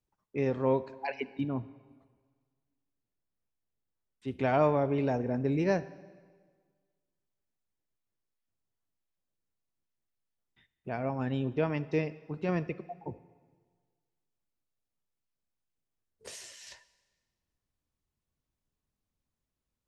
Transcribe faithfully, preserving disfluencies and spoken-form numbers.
eh, rock argentino. Sí, claro, Babi, las grandes ligas. Claro, man, y últimamente, últimamente como,